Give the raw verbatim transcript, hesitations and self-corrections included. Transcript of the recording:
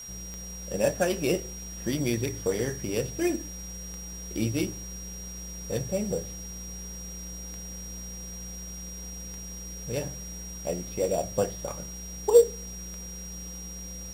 And that's how you get free music for your P S three. Easy and painless. Yeah, as you see, I got a bunch of songs. Woo!